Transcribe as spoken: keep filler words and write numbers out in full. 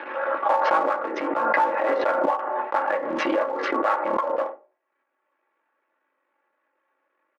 學生話佢知班雞係想畫，但係唔知有冇小白點講到。